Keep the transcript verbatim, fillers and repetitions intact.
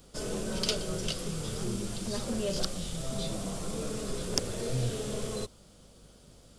אנחנו נהיה בה.